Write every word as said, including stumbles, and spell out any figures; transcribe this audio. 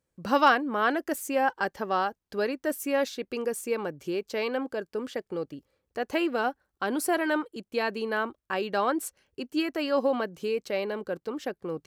भवान् मानकस्य अथवा त्वरितस्य शिपिङ्गस्य मध्ये चयनं कर्तुं शक्नोति, तथैव अनुसरणम् इत्यादीनां ऐड ऑन्स् इत्येतयोः मध्ये चयनं कर्तुं शक्नोति।